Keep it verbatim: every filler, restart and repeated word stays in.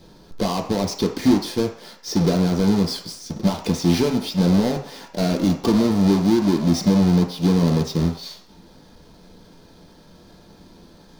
par rapport à ce qui a pu être fait ces dernières années dans cette marque assez jeune finalement, euh, et comment vous voyez les, les semaines et les mois qui viennent en la matière?